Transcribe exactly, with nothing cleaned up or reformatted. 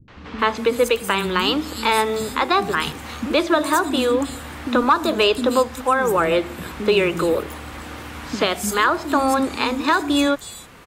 has specific timelines and a deadline. This will help you to motivate to move forward to your goal, set milestone, and help you